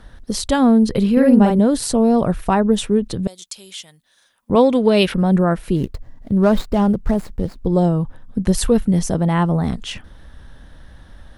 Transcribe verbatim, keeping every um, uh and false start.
The stones, adhering by no soil or fibrous roots of vegetation, rolled away from under our feet and rushed down the precipice below with the swiftness of an avalanche.